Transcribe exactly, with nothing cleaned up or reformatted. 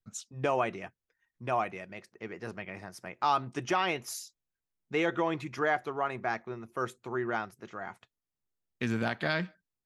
No idea. No idea. It makes it doesn't make any sense to me. Um, the Giants, they are going to draft a running back within the first three rounds of the draft. Is it that guy?